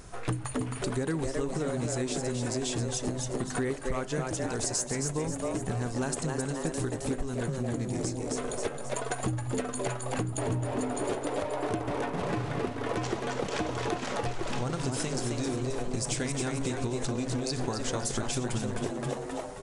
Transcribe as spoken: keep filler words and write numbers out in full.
Together with local organizations and musicians, we create projects that are sustainable and have lasting benefit for the people in their communities. One of the things we do is train young people to lead music workshops for children.